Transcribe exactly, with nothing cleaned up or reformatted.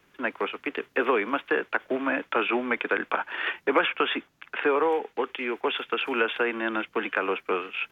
να εκπροσωπείτε. Εδώ είμαστε, τα ακούμε, τα ζούμε κτλ. Εν πάση περιπτώσει, θεωρώ ότι ο Κώστας Τασούλας θα είναι ένας πολύ καλός πρόεδρος.